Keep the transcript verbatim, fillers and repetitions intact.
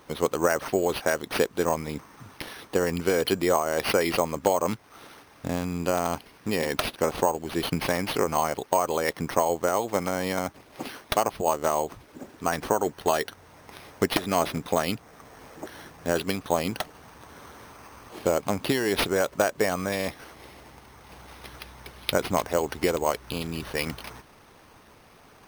is what the RAV fours have, except they're on the they're inverted. The I O C's on the bottom, and uh, yeah, it's got a throttle position sensor, an idle, idle air control valve, and a uh, butterfly valve main throttle plate, which is nice and clean. It has been cleaned, but I'm curious about that down there. That's not held together by anything.